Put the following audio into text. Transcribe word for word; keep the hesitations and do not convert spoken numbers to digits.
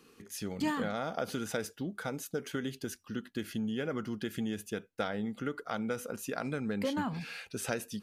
Ja. ja, also das heißt, du kannst natürlich das Glück definieren, aber du definierst ja dein Glück anders als die anderen Menschen. Genau. Das heißt, die